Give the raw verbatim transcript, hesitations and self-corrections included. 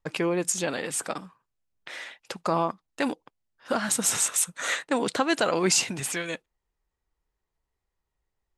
強烈じゃないですか。とか、でも、あ、そうそうそうそう。でも食べたら美味しいんですよね。